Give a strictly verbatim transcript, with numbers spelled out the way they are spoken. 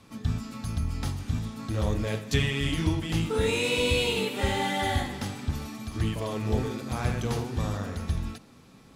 And on that day you'll be grieving. Grieve on, woman, I don't mind.